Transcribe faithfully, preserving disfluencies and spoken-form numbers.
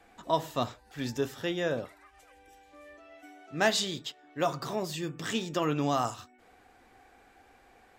Enfin, plus de frayeur. Magique, leurs grands yeux brillent dans le noir.